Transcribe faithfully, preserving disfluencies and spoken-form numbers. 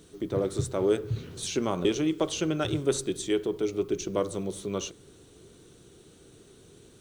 w szpitalach zostały wstrzymane. Jeżeli patrzymy na inwestycje, to też dotyczy bardzo mocno naszej